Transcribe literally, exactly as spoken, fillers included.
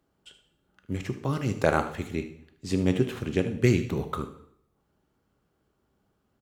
مےٚ چھُ پانے تران فِکرِ زِ مےٚ دِیُت فرجن بییہِ دھوکہٕ۔